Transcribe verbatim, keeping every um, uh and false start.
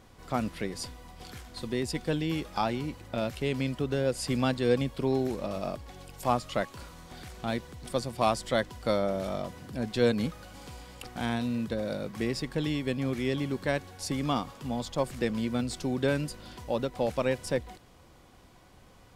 countries. So basically I uh, came into the SEMA journey through uh, fast track. Uh, it was a fast track uh, journey, and uh, basically when you really look at SEMA, most of them, even students or the corporate sector,